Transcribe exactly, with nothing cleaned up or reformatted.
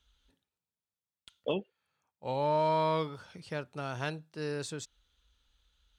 Já. Og hérna hendið þessu